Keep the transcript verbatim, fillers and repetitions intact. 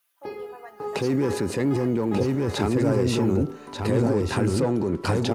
케이비에스 생생정보 장사의 신은 대구 달성군 가천